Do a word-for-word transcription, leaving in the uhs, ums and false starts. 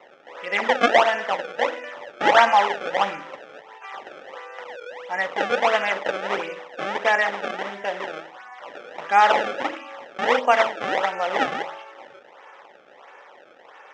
ఈ రెండు పదాలను కలిపితే పదం ఔషధం అనే తెలుగు పదం ఏర్పడింది. ముందుకార్యాన్ని గమనించండి. అకారం పరం వల్ల